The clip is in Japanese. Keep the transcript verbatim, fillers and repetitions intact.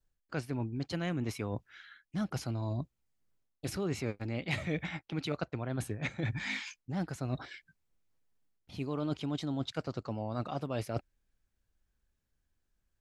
活でもめっちゃ悩むんですよ。なんかその、いやそうですよね。気持ち分かってもらえますなんかその、日頃の気持ちの持ち方とかも、なんかアドバイスあっ